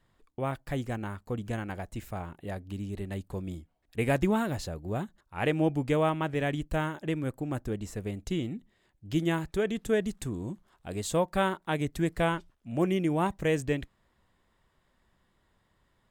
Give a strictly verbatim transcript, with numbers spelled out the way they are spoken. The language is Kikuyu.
wa kaigana kũringana na gatiba ya ngiri igĩrĩ na ikũmi. Rigathi wa Gachagua arĩ mũmbunge wa Mathĩra rita rĩmwe kuma twenty seventeen nginya twenty twenty-two, agĩcoka agĩtuĩka mũnini wa president